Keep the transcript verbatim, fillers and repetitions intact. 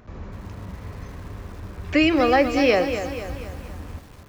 Ты молодец!